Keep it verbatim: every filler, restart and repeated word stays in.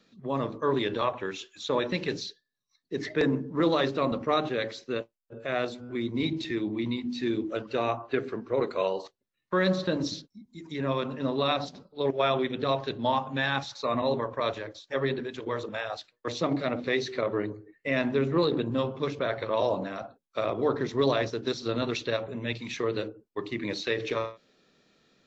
one of early adopters. So I think it's it's been realized on the projects that as we need to, we need to adopt different protocols. For instance, you know, in, in the last little while, we've adopted masks on all of our projects. Every individual wears a mask or some kind of face covering, and there's really been no pushback at all on that. Uh, workers realize that this is another step in making sure that we're keeping a safe job